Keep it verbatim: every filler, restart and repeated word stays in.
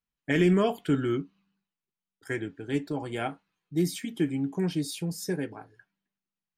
Elle est morte le près de Pretoria des suites d'une congestion cérébrale.